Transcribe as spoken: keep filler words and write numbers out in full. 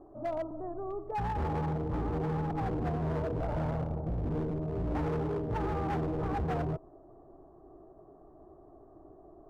the little girl.